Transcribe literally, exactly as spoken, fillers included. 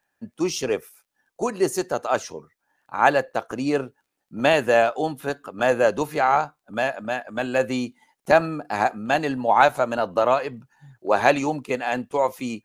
تشرف كل ستة أشهر على التقرير ماذا أنفق، ماذا دفع، ما, ما, ما الذي تم، من المعافى من الضرائب، وهل يمكن أن تعفي